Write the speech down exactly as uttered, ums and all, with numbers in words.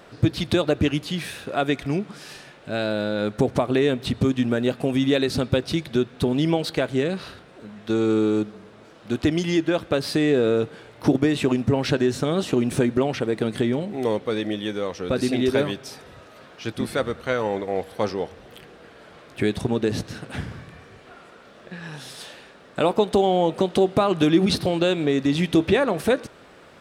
Petite heure d'apéritif avec nous euh, pour parler un petit peu d'une manière conviviale et sympathique de ton immense carrière, de, de tes milliers d'heures passées euh, courbées sur une planche à dessin, sur une feuille blanche avec un crayon. Non, pas des milliers d'heures, je pas dessine des milliers très vite. J'ai tout fait à peu près en, en trois jours. Tu es trop modeste. Alors quand on, quand on parle de Lewis Trondheim et des Utopiales, en fait,